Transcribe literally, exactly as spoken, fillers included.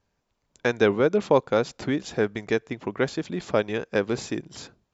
and their weather forecast tweets have been getting progressively funnier ever since